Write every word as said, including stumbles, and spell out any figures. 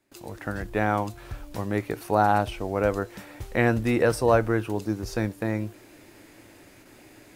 or turn it down or make it flash or whatever. And the S L I bridge will do the same thing.